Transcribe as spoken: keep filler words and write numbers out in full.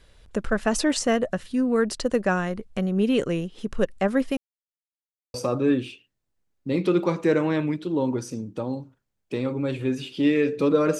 The professor said a few words to the guide, and immediately he put everything Calçadas, nem todo quarteirão é muito longo assim, então tem algumas vezes que toda hora